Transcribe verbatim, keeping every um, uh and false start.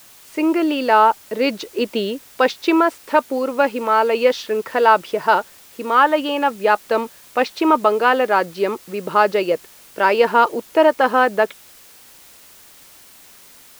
सिङ्गलीला रिज् इति पश्चिमस्थपूर्वहिमालयशृङ्खलाभ्यः हिमालयेन व्याप्तं पश्चिमबङ्गालराज्यं विभाजयत्, प्रायः उत्तरतः दक्षिणं